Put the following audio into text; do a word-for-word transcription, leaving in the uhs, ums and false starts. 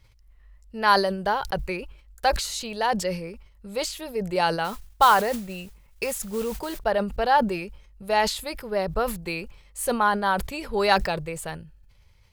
ਨਾਲੰਦਾ ਅਤੇ ਤਕਸ਼ਸ਼ਿਲਾ ਜਿਹੇ ਵਿਸ਼ਵ-ਵਿਦਿਆਲਾ ਭਾਰਤ ਦੀ ਇਸ ਗੁਰੂਕੁਲ ਪਰੰਪਰਾ ਦੇ ਵੈਸ਼ਵਿਕ ਵੈਭਵ ਦੇ ਸਮਾਨਾਰਥੀ ਹੋਇਆ ਕਰਦੇ ਸਨ।